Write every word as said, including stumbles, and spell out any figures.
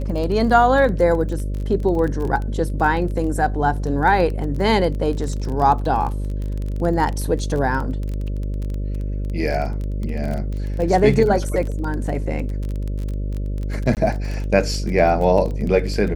Canadian dollar, there were just, people were dr- just buying things up left and right, and then it, they just dropped off when that switched around. Yeah, yeah. But yeah, Speaking they do like six months, I think. That's, yeah, well, like you said,